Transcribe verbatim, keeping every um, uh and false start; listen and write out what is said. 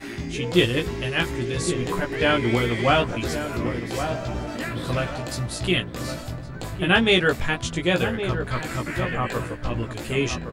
She did it, and after this we crept down to where the wild beasts were and collected some skins. And I made her patch together a cup, cup, cup, cup, copper for public occasion.